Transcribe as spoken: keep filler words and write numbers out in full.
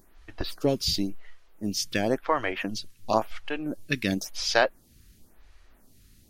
the Streltsy in static formations, often against set